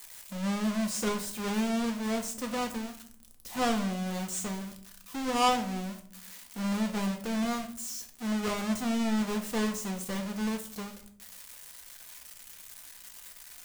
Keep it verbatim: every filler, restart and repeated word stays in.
Oh, so strange together, tell me, I say, who are you? And they bent their necks, and ran to me their faces they had lifted.